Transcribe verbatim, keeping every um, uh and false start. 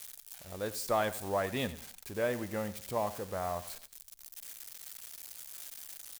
Uh, let's dive right in. Today we're going to talk about